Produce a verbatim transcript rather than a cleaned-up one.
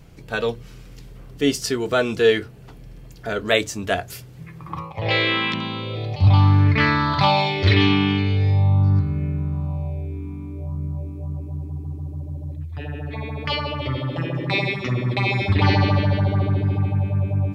pedal. These two will then do uh, rate and depth.